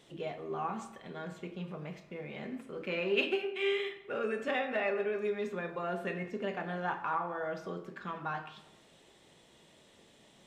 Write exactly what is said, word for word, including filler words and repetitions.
get lost, and I'm speaking from experience, okay? So the time that I literally missed my bus and it took like another hour or so to come back